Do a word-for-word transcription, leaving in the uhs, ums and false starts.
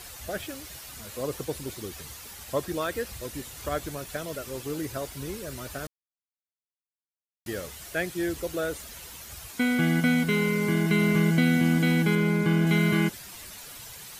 question. I thought it's a possible solution. Hope you like it. Hope you subscribe to my channel. That will really help me and my family. Thank you. God bless.